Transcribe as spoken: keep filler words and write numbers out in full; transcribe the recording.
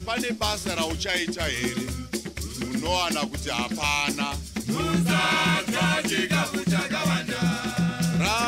Pane basa rauchaita here unowana kuti hapana.